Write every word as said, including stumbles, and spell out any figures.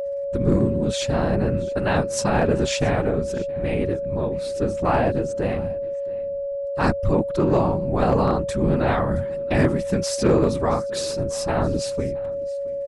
The moon was shining, and outside of the shadows it made it most as light as day. I poked along well on to an hour, everything still as rocks and sound asleep.